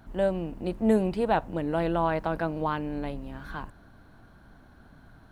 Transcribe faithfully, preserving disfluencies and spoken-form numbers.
เริ่มนิดนึงที่แบบเหมือนลอยๆตอนกลางวันอะไรอย่างเงี้ยค่ะ